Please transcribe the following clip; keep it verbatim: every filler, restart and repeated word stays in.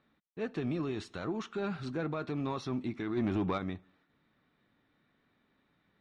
Эта милая старушка с горбатым носом и кривыми зубами